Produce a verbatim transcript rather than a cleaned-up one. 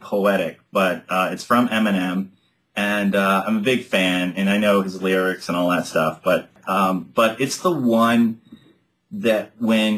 poetic, but uh, it's from Eminem, and uh, I'm a big fan, and I know his lyrics and all that stuff, but um, but it's the one that when